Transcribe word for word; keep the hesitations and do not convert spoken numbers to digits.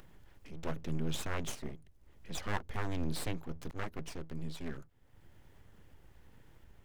He ducked into a side street, his heart pounding in sync with the microchip in his ear.